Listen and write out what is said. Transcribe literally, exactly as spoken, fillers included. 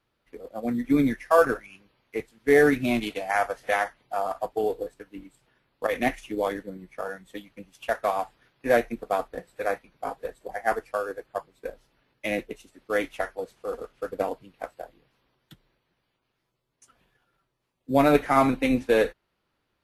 Uh, when you're doing your chartering, it's very handy to have a stack, uh, a bullet list of these right next to you while you're doing your chartering, so you can just check off, did I think about this? Did I think about this? Do I have a charter that covers this? And it, it's just a great checklist for, for developing test ideas. One of the common things that